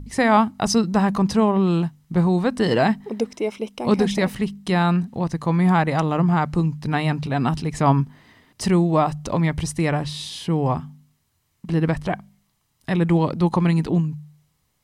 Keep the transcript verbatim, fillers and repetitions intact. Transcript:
Så ja, alltså det här kontrollbehovet i det. Och duktiga flickan. Och duktiga kanske. Flickan återkommer ju här i alla de här punkterna egentligen. Att liksom tro att om jag presterar så blir det bättre. Eller då, då kommer inget ont